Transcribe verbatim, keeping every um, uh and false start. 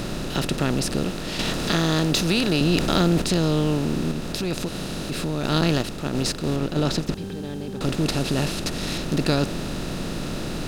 after primary school. And really, until three or four before I left primary school, a lot of the people in our neighbourhood would have left. The girls